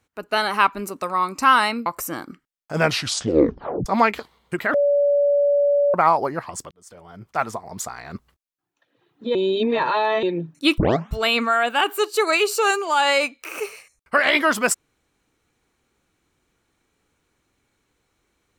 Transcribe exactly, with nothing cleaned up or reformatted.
But then it happens at the wrong time, walks in. And then she's slow. I'm like, who cares about what your husband is doing? That is all I'm saying. Yeah, I... You can't blame her in that situation, like... Her anger's mis-